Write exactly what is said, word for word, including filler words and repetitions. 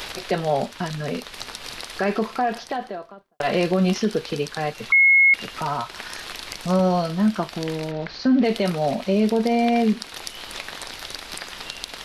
でもあの外国から来たって分かったら英語にすぐ切り替えてくるとか、うん、なんかこう住んでても英語で